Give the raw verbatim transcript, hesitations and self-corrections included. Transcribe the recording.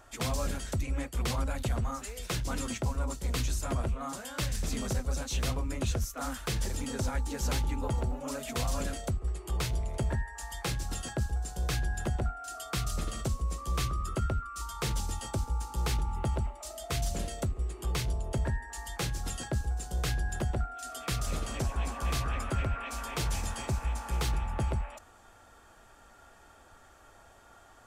좋아버려 dime preguarda chiama ma non risponde perché non ci sta parlando sì ma sempre sa c'è per me ci sta e quindi sai che sai che come la 좋아버려